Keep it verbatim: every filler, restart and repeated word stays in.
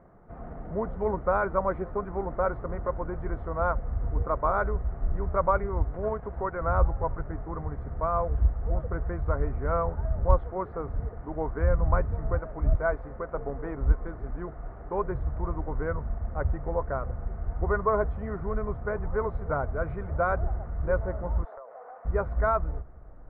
Muitos voluntários, há uma gestão de voluntários também para poder direcionar o trabalho e um trabalho muito coordenado com a Prefeitura Municipal, com os prefeitos da região, com as forças do governo, mais de cinquenta policiais, cinquenta bombeiros, defesa civil, toda a estrutura do governo aqui colocada. O governador Ratinho Júnior nos pede velocidade, agilidade nessa reconstrução. E as casas